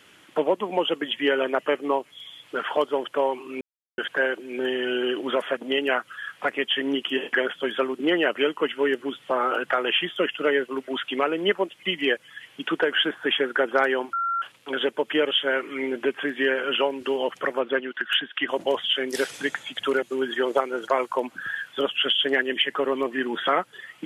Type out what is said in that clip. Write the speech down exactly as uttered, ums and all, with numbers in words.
Powodów może być wiele. Na pewno wchodzą w to, w te uzasadnienia takie czynniki jak gęstość zaludnienia, wielkość województwa, ta lesistość, która jest w lubuskim, ale niewątpliwie i tutaj wszyscy się zgadzają, że po pierwsze decyzje rządu o wprowadzeniu tych wszystkich obostrzeń, restrykcji, które były związane z walką z rozprzestrzenianiem się koronawirusa